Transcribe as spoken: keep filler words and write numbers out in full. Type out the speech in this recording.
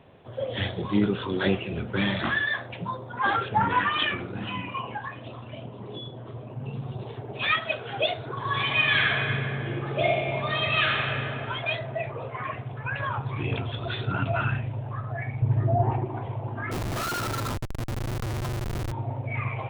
There's the beautiful lake in the back. It's a natural landmark. Beautiful sunlight.